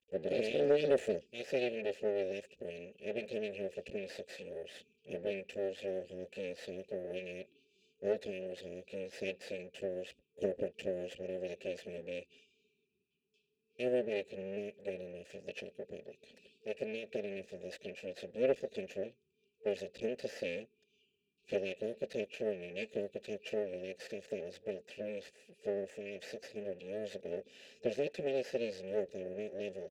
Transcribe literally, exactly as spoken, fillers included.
But it's been wonderful. I created it before I left Britain. I've been coming here for twenty-six years. I bring tours here of hockey, soccer, why not? Old-timers hockey, sightseeing tours, corporate tours, whatever the case may be. Everybody cannot get enough of the Czech Republic. They cannot get enough of this country. It's a beautiful country. There's a ton to see. If you like architecture and unique architecture, you like stuff that was built three, four, five, six hundred years ago, there's not too many cities in Europe that are not level